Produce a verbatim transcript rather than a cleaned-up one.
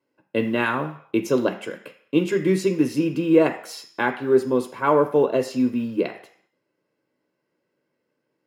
And now, it's electric. Introducing the Z D X, Acura's most powerful S U V yet.